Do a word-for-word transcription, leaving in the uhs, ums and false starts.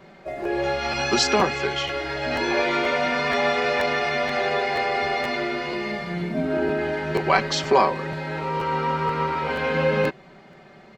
The starfish. The wax flower.